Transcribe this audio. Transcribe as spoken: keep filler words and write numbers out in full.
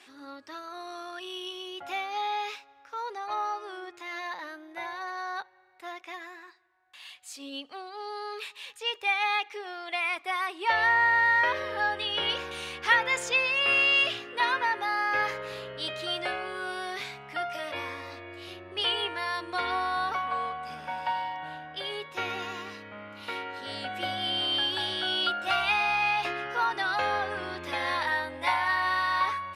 届いてこの歌あなたが信じてくれたように裸足のまま生き抜くから見守っていて響いてこの歌